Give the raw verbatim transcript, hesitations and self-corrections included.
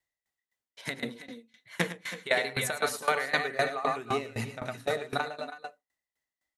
يعني من سعر الصغير يعمل يقابل عمرو دياب، أنت متخيل؟ لا، لا، لا، لا.